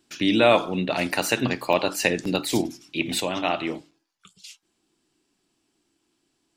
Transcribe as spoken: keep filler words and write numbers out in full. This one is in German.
Spieler und ein Kassettenrekorder zählten dazu, ebenso ein Radio.